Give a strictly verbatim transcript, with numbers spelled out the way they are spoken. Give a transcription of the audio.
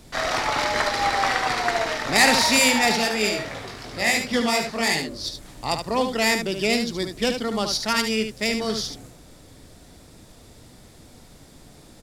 Merci, mes amis. Thank you, my friends. Our program begins with Pietro Mascagni, famous